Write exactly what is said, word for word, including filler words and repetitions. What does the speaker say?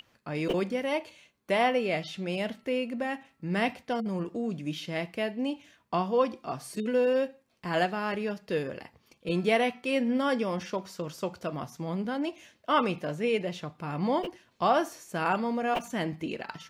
A jó gyerek teljes mértékben megtanul úgy viselkedni, ahogy a szülő elvárja tőle. Én gyerekként nagyon sokszor szoktam azt mondani, amit az édesapám mond, az számomra a szentírás.